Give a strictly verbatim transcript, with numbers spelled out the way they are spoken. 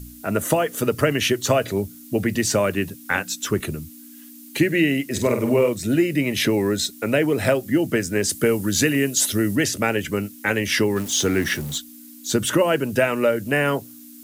and the fight for the Premiership title will be decided at Twickenham. Q B E is one of the world's leading insurers, and they will help your business build resilience through risk management and insurance solutions. Subscribe and download now